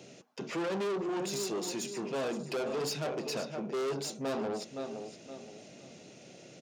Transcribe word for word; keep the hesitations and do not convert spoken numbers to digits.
The perennial water sources provide diverse habitat for birds, mammals,